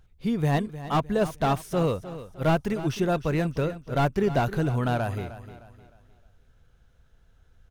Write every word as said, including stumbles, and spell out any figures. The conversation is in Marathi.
ही व्हॅन आपल्या स्टाफसह रात्री उशिरापर्यंत रात्री दाखल होणार आहे.